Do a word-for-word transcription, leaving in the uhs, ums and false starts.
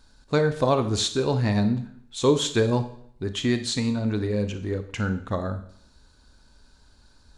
Claire thought of the still hand, so still that she had seen under the edge of the upturned car.